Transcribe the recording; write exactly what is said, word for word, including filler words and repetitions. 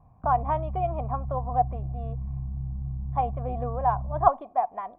ก่อนท่านี้ก็ยังเห็นทำตัวปกติดีใครจะไปรู้ล่ะว่าเขาคิดแบบนั้น